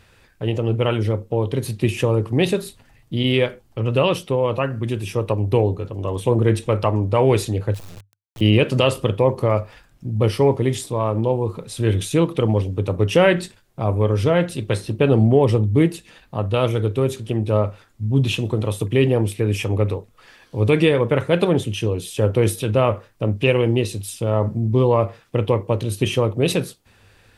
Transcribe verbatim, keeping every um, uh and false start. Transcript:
Они там набирали уже по тридцать тысяч человек в месяц, и ожидалось, что так будет еще там долго, там, да, условно говоря, типа там до осени хотя бы. И это даст приток большого количества новых свежих сил, которые можно будет обучать, вооружать и постепенно, может быть, даже готовить к каким-то будущим контрнаступлениям в следующем году. В итоге, во-первых, этого не случилось. То есть, да, там первый месяц было приток по тридцать тысяч человек в месяц,